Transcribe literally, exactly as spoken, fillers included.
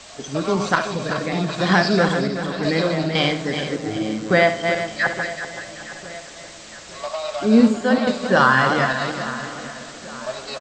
C'è voluto un sacco per organizzarlo, ci ho messo più o meno un mese, comunque in solitaria.